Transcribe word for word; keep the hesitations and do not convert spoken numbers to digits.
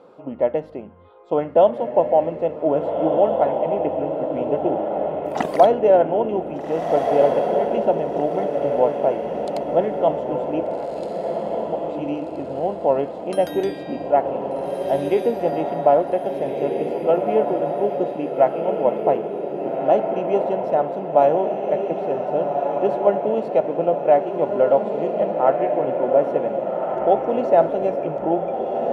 beta testing. So in terms of performance and O S, you won't find any difference between the two. While there are no new features, but there are definitely some improvements in Watch five. When it comes to sleep, series is known for its inaccurate sleep tracking, and latest generation BioTracker sensor is curvier to improve the sleep tracking on Watch five. Like previous gen Samsung BioActive sensor, this one too is capable of tracking your blood oxygen and heart rate twenty-four by seven. Hopefully Samsung has improved